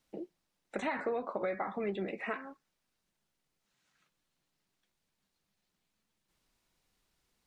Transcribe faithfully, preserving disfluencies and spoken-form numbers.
不太合我口味吧，后面就没看了。